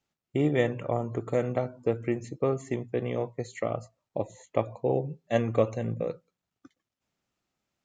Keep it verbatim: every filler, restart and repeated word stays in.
He went on to conduct the principal symphony orchestras of Stockholm and Gothenburg.